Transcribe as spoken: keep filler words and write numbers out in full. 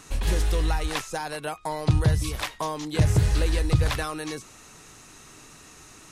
Pistol lie inside of the armrest. Um, yes, lay your nigga down in his